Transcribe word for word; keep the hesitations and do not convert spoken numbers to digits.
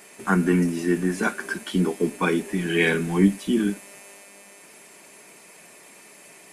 Indemniser des actes qui n'auront pas été réellement utiles.